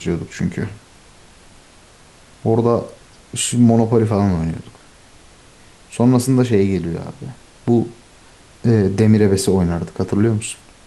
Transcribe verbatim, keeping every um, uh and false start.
yazıyorduk çünkü. Orada Monopoly falan oynuyorduk. Sonrasında şey geliyor abi. Bu e, demir ebesi oynardık, hatırlıyor musun?